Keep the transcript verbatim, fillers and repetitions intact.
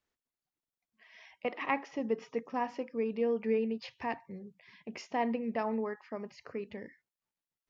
It exhibits the classic radial drainage pattern, extending downward from its crater.